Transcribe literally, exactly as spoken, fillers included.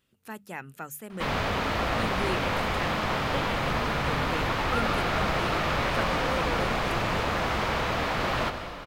va chạm vào xe mình. Nhiều người cho rằng đây là những phương tiện nhân dân